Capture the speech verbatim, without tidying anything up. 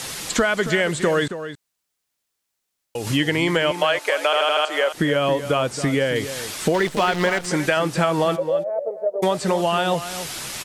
Traffic jam stories. You can email Mike at T F P L dot C A. forty-five minutes in downtown London. Happens every once in a while.